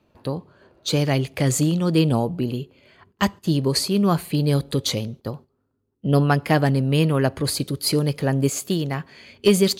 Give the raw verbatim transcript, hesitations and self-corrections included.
c'era il Casino dei Nobili, attivo sino a fine Ottocento. Non mancava nemmeno la prostituzione clandestina, esercitata